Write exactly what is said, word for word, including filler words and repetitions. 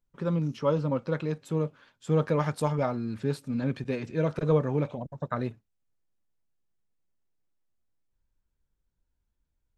كده من شويه زي ما قلت لك، لقيت صوره صوره كده واحد صاحبي على الفيس من ايام ابتدائي. ايه رايك تيجي اوريهولك واعرفك عليه؟